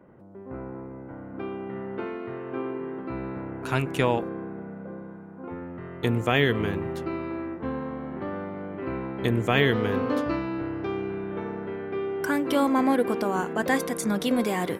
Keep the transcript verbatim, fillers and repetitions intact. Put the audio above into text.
環境 environment environment 環境を守ることは私たちの義務である。